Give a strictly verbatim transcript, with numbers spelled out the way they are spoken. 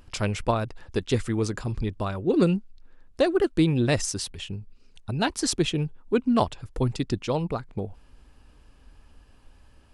transpired that Jeffrey was accompanied by a woman, there would have been less suspicion, and that suspicion would not have pointed to John Blackmore.